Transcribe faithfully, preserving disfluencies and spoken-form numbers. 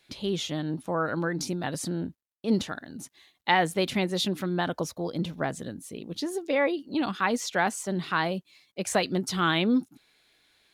for emergency medicine interns as they transition from medical school into residency, which is a very, you know, high stress and high excitement time